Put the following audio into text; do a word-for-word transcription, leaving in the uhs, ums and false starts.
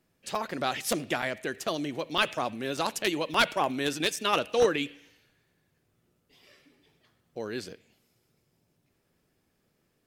talking about some guy up there telling me what my problem is. I'll tell you what my problem is, and it's not authority. Or is it?